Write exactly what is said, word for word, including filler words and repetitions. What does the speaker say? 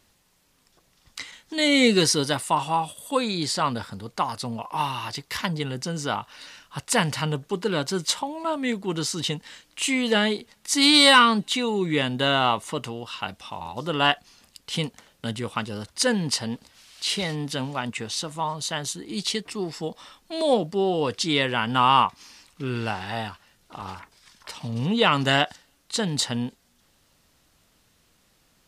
那个时候在发花会上的很多大众啊啊，就看见了，真是啊啊赞叹的不得了，这从来没有过的事情，居然这样久远的佛陀还跑得来听。那句话叫做真诚千真万确，十方三世一切诸佛莫不皆然啊，来啊啊同样的真诚